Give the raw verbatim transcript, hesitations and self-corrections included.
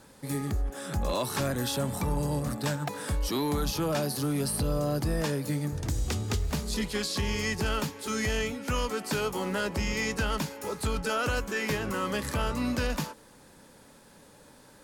آخرشم خوردم جوشو از روی سادگیم. چی کشیدم توی این رابطه و ندیدم با تو درد یه نم خنده.